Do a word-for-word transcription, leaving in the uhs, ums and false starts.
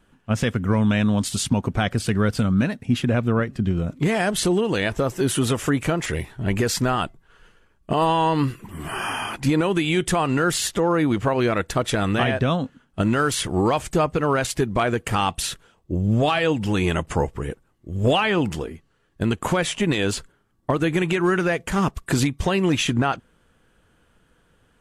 I say if a grown man wants to smoke a pack of cigarettes in a minute, he should have the right to do that. Yeah, absolutely. I thought this was a free country. I guess not. Um, do you know the Utah nurse story? We probably ought to touch on that. I don't. A nurse roughed up and arrested by the cops. Wildly inappropriate. Wildly. And the question is, are they going to get rid of that cop? Because he plainly should not